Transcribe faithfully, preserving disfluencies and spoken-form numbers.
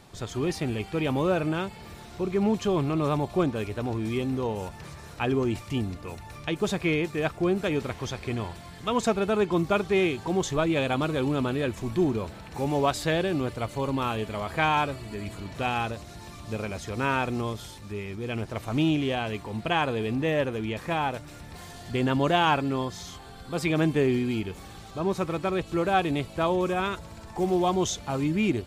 A su vez en la historia moderna, porque muchos no nos damos cuenta de que estamos viviendo algo distinto. Hay cosas que te das cuenta y otras cosas que no. Vamos a tratar de contarte cómo se va a diagramar de alguna manera el futuro, cómo va a ser nuestra forma de trabajar, de disfrutar, de relacionarnos, de ver a nuestra familia, de comprar, de vender, de viajar, de enamorarnos, básicamente de vivir. Vamos a tratar de explorar en esta hora cómo vamos a vivir